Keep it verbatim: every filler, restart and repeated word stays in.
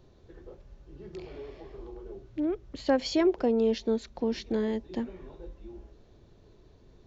ну совсем конечно скучно это